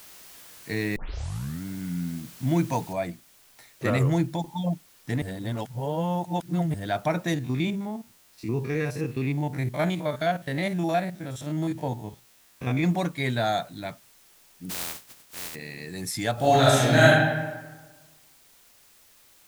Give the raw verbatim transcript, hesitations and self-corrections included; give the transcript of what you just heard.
eh, muy poco hay. Tenés Claro. muy poco, tenés tenés poco, de la parte del turismo, si vos querés hacer turismo prehispánico acá, tenés lugares, pero son muy pocos. También porque la, la eh, densidad poblacional